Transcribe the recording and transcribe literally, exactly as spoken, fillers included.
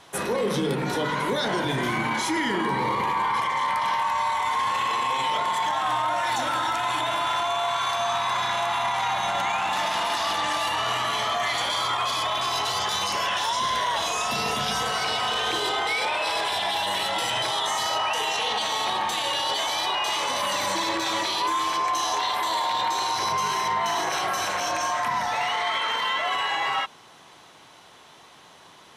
Explosion from Gravity Shield.